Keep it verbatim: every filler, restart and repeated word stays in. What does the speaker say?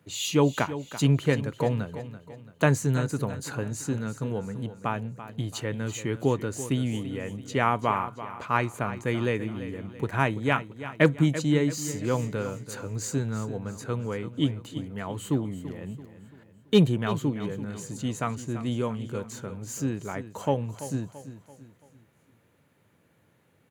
修改晶片的功能，但是呢，这种程式呢，跟我们一般以前呢学过的 C 语言、Java、Python 这一类的语言不太一样。F P G A 使用的程式呢，我们称为硬体描述语言。硬体描述语言呢，实际上是利用一个程式来控制